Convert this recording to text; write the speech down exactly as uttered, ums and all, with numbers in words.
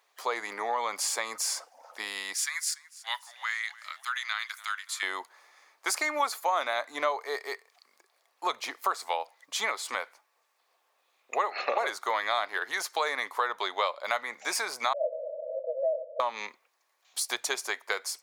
play the New Orleans Saints. The Saints walk away uh, thirty-nine to thirty-two. This game was fun. Uh, you know, it, it, look, G- first of all, Geno Smith. What what is going on here? He's playing incredibly well. And I mean, this is not some statistic that's